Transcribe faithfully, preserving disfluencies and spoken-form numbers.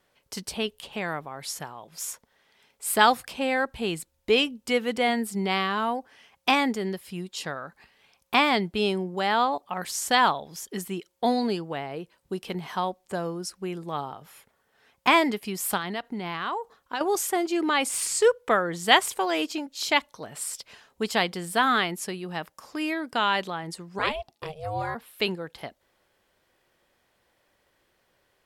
to take care of ourselves. Self-care pays big dividends now and in the future. And being well ourselves is the only way we can help those we love. And if you sign up now, I will send you my super Zestful Aging checklist, which I designed so you have clear guidelines right at your fingertips.